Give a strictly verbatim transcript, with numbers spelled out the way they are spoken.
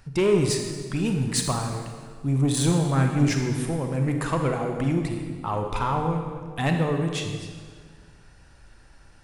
Days being expired, we resume our usual form and recover our beauty, our power, and our riches.